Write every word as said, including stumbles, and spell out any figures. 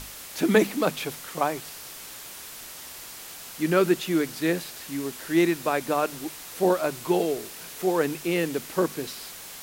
to make much of Christ. You know that you exist. You were created by God for a goal, for an end, a purpose.